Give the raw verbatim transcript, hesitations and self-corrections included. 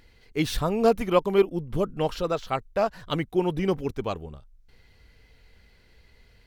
এই সাঙ্ঘাতিক রকমের উদ্ভট নকশাদার শার্টটা আমি কোনওদিনও পরতে পারব না।